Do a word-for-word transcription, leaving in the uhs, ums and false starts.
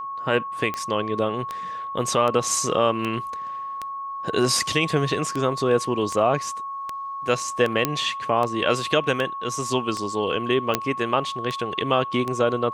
halbwegs neuen Gedanken. Und zwar, dass ähm, es klingt für mich insgesamt so jetzt, wo du sagst, dass der Mensch quasi, also ich glaube, der Mensch, es ist sowieso so im Leben, man geht in manchen Richtungen immer gegen seine Natur.